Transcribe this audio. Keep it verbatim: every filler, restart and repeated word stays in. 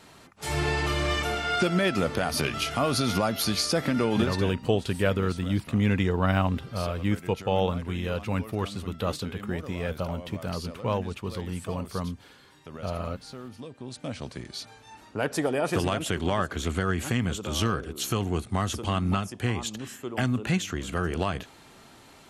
The Mädler Passage houses Leipzig's second oldest. You know, really pulled together the youth community around uh, youth football, and we uh, joined forces with Dustin to create the A F L in two thousand twelve, which was a league going from. The restaurant uh, serves local specialties. The Leipzig Lark is a very famous dessert. It's filled with marzipan nut paste, and the pastry is very light.